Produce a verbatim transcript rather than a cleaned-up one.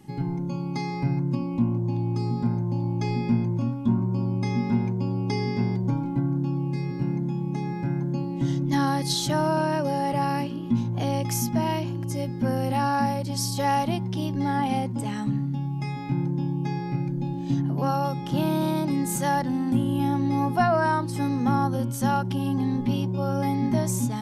Not sure what I expected, but I just try to keep my head down. I walk in and suddenly I'm overwhelmed from all the talking and people in the sound.